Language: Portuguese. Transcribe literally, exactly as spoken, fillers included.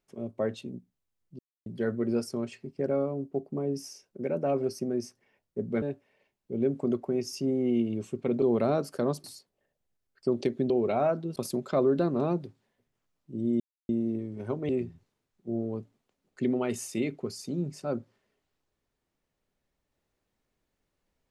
a parte de arborização, acho que era um pouco mais agradável, assim, mas é, é, eu lembro quando eu conheci, eu fui para Dourados, cara, nossa, fiquei um tempo em Dourados, passei um calor danado, e, e realmente o clima mais seco, assim, sabe?